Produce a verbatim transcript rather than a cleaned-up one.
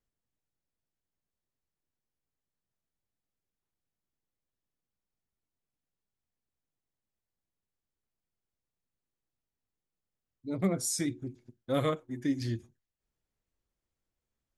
Sim. Aham, entendi.